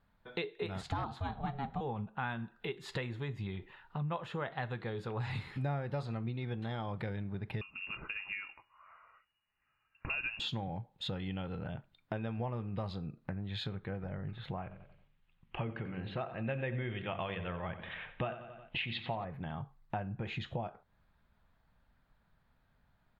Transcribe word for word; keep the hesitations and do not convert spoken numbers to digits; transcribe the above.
It, it no. starts when, when they're born and it stays with you. I'm not sure it ever goes away. No, it doesn't. I mean, even now, I go in with a kid, snore, so you know they're there. And then one of them doesn't, and then you sort of go there and just like poke them and stuff. And then they move and you're like, oh yeah, they're right. But she's five now, and but she's quite